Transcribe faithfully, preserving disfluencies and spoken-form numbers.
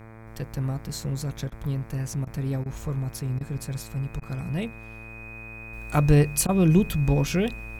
Te tematy są zaczerpnięte z materiałów formacyjnych Rycerstwa Niepokalanej, aby cały lud Boży